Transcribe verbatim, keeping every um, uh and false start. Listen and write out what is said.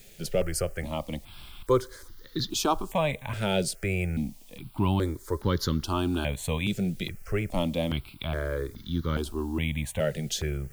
there's probably something happening. But Shopify has been growing for quite some time now. So even pre-pandemic, uh, you guys were really starting to